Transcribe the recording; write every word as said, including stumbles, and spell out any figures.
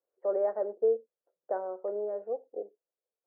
Sur les R M T, t'as remis à jour ou...